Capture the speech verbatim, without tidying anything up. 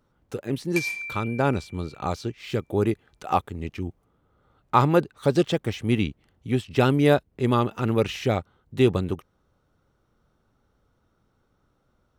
تہٕ أمۍ سٕنٛدِس خانٛدانَس منٛز آسہٕ شےٚ کورِ تہٕ اکھ نیٚچوٗ۔ احمد کھٔزر چھےٚ کشمیری یُس جامعہ امام انور شاہ دیوبندُک